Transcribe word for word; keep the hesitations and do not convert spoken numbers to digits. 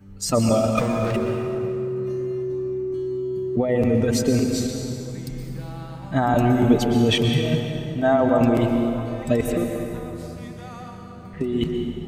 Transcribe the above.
Somewhere over here, way in the distance, and move its position here. Now when we play through, the